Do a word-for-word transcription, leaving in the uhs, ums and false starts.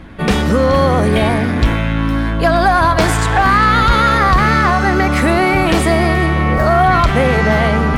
Oh yeah, your love is driving me crazy. Oh baby.